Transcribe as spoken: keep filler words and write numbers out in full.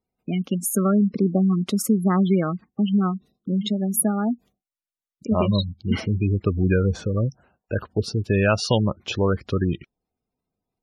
nejakým svojim príbehom, čo si zažil, možno niečo veselé? Áno, myslím si, že to bude veselé. Tak v podstate ja som človek, ktorý